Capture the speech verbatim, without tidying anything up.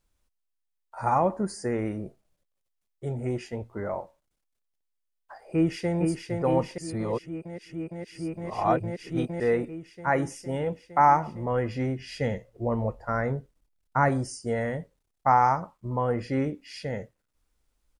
How to say in Haitian Creole? Haitians don't smoke. Haïtien pas manger chien. One more time. Haïtien pas manger chien.